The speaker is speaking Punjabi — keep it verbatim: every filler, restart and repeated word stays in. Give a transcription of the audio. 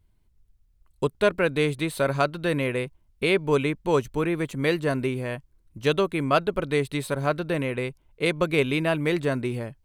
ਉੱਤਰ ਪ੍ਰਦੇਸ਼ ਦੀ ਸਰਹੱਦ ਦੇ ਨੇੜੇ ਇਹ ਬੋਲੀ ਭੋਜਪੁਰੀ ਵਿੱਚ ਮਿਲ ਜਾਂਦੀ ਹੈ, ਜਦੋਂ ਕਿ ਮੱਧ ਪ੍ਰਦੇਸ਼ ਦੀ ਸਰਹੱਦ ਦੇ ਨੇੜੇ ਇਹ ਬਘੇਲੀ ਨਾਲ ਮਿਲ ਜਾਂਦੀ ਹੈ।